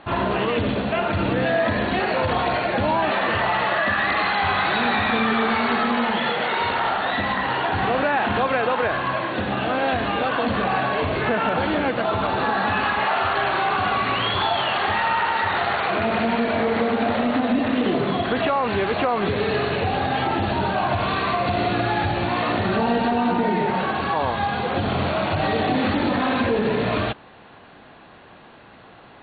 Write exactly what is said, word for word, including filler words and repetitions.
Dobre, dobre, dobre. Wyciągnie, wyciągnie.